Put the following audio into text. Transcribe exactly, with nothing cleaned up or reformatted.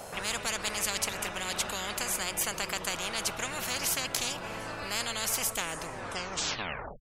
Primeiro, parabenizar o Diretor Tribunal de Contas, né, de Santa Catarina, de promover isso aqui, né, no nosso estado.